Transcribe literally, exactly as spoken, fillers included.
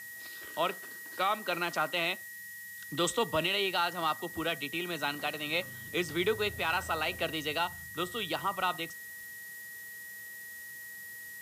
और काम करना चाहते हैं। दोस्तों बने रहिएगा, आज हम आपको पूरा डिटेल में जानकारी देंगे। इस वीडियो को एक प्यारा सा लाइक कर दीजिएगा। दोस्तों यहाँ पर आप देख